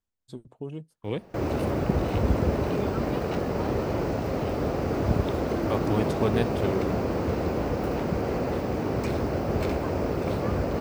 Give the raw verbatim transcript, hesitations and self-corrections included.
ce projet. Ouais. Bah, pour être honnête, euh,